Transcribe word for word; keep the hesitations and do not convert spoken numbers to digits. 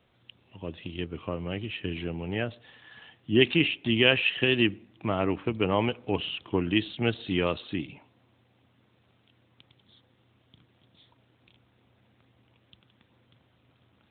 نقاطی که به کار میبرن که هژمونی است. یکیش دیگهش خیلی معروفه به نام اسکولیسم سیاسی.